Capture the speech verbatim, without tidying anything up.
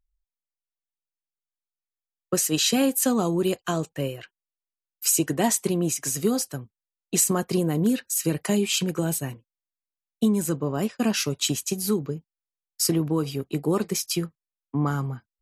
Посвящается Лауре Алтейр. Всегда стремись к звездам и смотри на мир сверкающими глазами. И не забывай хорошо чистить зубы. С любовью и гордостью, мама.